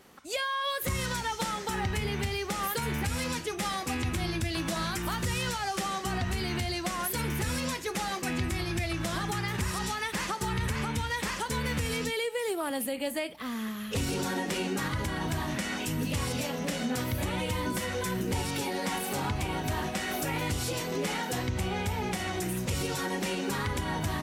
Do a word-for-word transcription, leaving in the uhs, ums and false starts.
Yo, I'll tell you what I want, what I really, really want. So tell me what you want, what you really, really want. I'll tell you what I want, what I really, really want. So tell me what you want, what you really, really want. I wanna, I wanna, I wanna, I wanna, I wanna really, really, really wanna zig a zig ah. If you wanna be my lover, you gotta get with my friends. Make it last forever. Friendship never ends. If you wanna be my lover.